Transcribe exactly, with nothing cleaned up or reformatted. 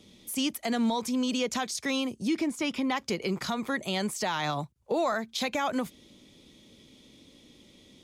seats, and a multimedia touchscreen, you can stay connected in comfort and style. Or check out an